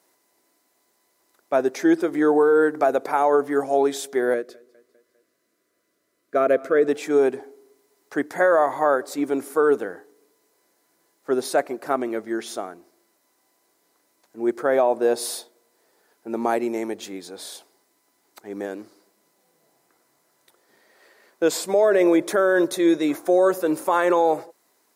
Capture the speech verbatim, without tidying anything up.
by the truth of your word, by the power of your Holy Spirit. God, I pray that you would prepare our hearts even further for the second coming of your Son. And we pray all this in the mighty name of Jesus. Amen. This morning we turn to the fourth and final